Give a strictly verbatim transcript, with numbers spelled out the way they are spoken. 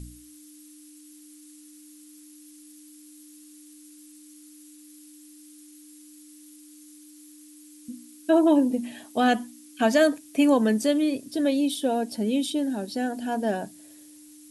哦，对，哇，好像听我们这么这么一说，陈奕迅好像他的